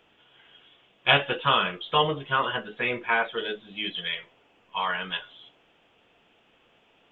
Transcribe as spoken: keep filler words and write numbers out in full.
At the time, Stallman's account had the same password as his username, R M S.